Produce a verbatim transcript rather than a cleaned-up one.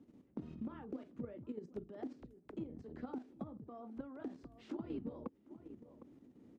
My white bread is the best. It's a cut above the rest. Schwebel.